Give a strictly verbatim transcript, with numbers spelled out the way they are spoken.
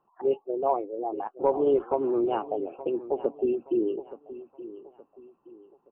เล็กน้อยๆนั่นแหละบ่มีความยุ่งยากอะไรเป็นปกติที่